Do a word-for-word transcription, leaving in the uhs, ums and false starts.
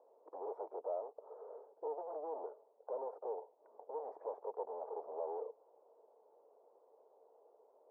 Πηγαίνεις αρκετά. Ε, δεν βαριέμαι. Κάνω αυτό. Δεν έχεις πιάσει ποτέ τον άνθρωπο που